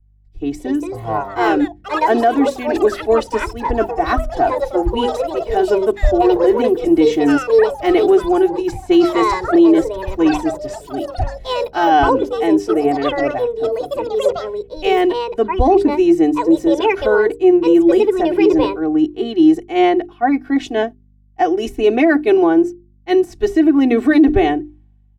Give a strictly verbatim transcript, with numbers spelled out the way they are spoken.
cases. Um, another student was forced to sleep in a bathtub for weeks because of the poor living conditions, and it was one of the safest, cleanest places to sleep. Um, and so they ended up in a bathtub. And the bulk of these instances occurred in the late seventies and early eighties, and Hare Krishna, at least the American ones, and specifically New Vrindaban,